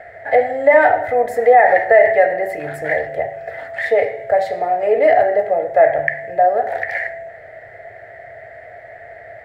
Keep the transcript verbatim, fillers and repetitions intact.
എല്ലാ ഫ്രൂട്ട്സിൻ്റെയും അകത്തായിരിക്കും അതിൻ്റെ സീഡ്സ് ഉണ്ടായിരിക്കുക. പക്ഷേ കശുമാങ്ങയിൽ അതിൻ്റെ പുറത്താട്ടോ ഉണ്ടാവുക.